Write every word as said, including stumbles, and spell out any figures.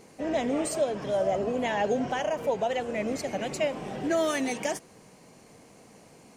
¿Un anuncio dentro de alguna algún párrafo? ¿Va a haber algún anuncio esta noche? No, en el caso